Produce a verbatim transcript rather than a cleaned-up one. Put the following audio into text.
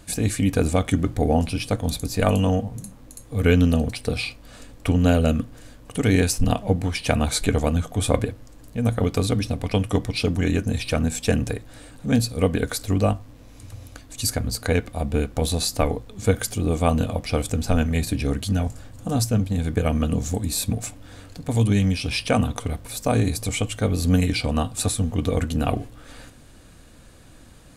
W tej chwili te dwa kuby połączyć taką specjalną rynną, czy też tunelem, który jest na obu ścianach skierowanych ku sobie. Jednak aby to zrobić, na początku potrzebuję jednej ściany wciętej, a więc robię ekstruda, wciskam Escape, aby pozostał wyekstrudowany obszar w tym samym miejscu, gdzie oryginał, a następnie wybieram menu W i Smooth. To powoduje mi, że ściana, która powstaje, jest troszeczkę zmniejszona w stosunku do oryginału.